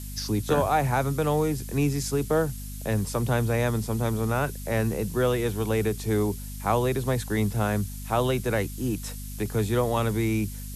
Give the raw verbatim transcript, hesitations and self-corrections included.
sleeper. So I haven't been always an easy sleeper, and sometimes I am and sometimes I'm not, and it really is related to how late is my screen time, how late did I eat, because you don't want to be